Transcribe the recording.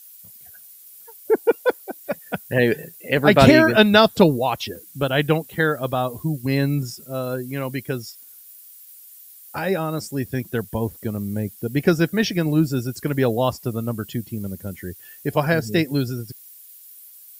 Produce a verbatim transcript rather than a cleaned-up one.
Hey, everybody, I care enough to watch it, but I don't care about who wins, uh, you know, because I honestly think they're both going to make the, because if Michigan loses, it's going to be a loss to the number two team in the country. If Ohio mm-hmm. State loses, it's